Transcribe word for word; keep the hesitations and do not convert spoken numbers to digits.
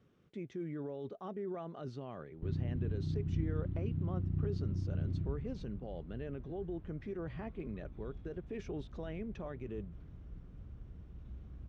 fifty-two-year-old Abiram Azari was handed a six-year, eight-month prison sentence for his involvement in a global computer hacking network that officials claim targeted